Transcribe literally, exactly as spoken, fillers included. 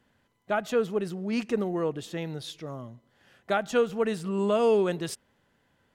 God chose what is weak in the world to shame the strong. God chose what is low and to